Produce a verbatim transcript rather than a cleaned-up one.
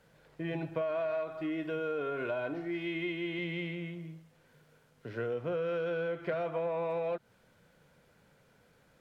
une partie de la nuit. Je veux qu'avant